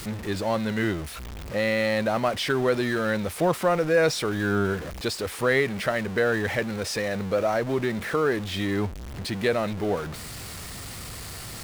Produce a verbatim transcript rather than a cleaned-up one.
is on the move. And I'm not sure whether you're in the forefront of this or you're just afraid and trying to bury your head in the sand, but I would encourage you to get on board.